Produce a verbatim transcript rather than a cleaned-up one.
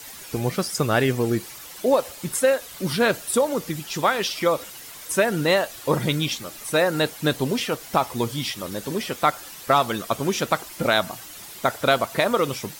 Тому що сценарій великий. От, і це уже в цьому ти відчуваєш, що це не органічно. Це не, не тому, що так логічно, не тому, що так правильно, а тому, що так треба. Так треба Кемерону, щоб